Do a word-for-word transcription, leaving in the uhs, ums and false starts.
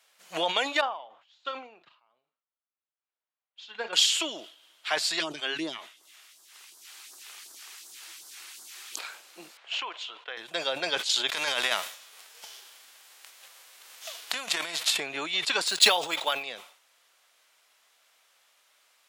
我们要生命堂是那个数还是要那个量？数值，对，那个那个值跟那个量。弟兄姐妹请留意，这个是教会观念。